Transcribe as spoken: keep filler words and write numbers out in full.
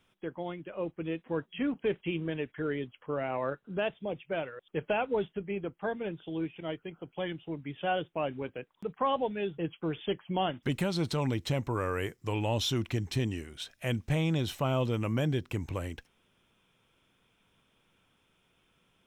they're going to open it for two fifteen-minute periods per hour. That's much better. If that was to be the permanent solution, I think the plaintiffs would be satisfied with it. The problem is it's for six months. Because it's only temporary, the lawsuit continues, and Payne has filed an amended complaint